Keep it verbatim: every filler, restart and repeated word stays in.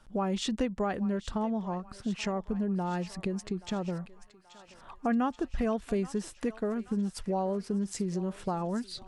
Why should they brighten their tomahawks and sharpen their knives against each other? Are not the pale faces thicker than the swallows in the season of flowers?